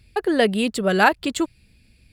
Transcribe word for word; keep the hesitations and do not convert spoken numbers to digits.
लगीचवला किछु